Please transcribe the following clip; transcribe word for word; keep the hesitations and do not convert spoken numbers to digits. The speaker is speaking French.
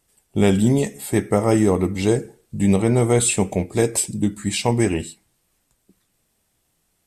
La ligne fait par ailleurs l'objet d'une rénovation complète depuis Chambéry.